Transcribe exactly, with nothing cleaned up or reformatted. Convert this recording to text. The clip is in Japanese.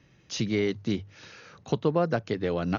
ちげえて言葉だけではな